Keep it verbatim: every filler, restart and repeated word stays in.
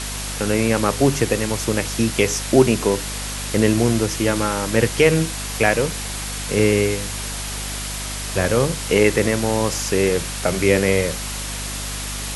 En el idioma mapuche tenemos un ají que es único en el mundo, se llama merquén, claro. Eh, claro, eh, tenemos eh, también... eh,